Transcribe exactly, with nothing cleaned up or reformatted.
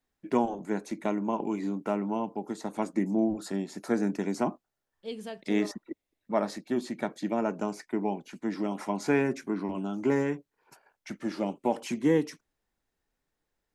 ton verticalement, horizontalement pour que ça fasse des mots. C'est, c'est très intéressant. Et Exactement. c'est- voilà, ce qui est aussi captivant là-dedans, c'est que bon, tu peux jouer en français, tu peux jouer en anglais, tu peux jouer en portugais, tu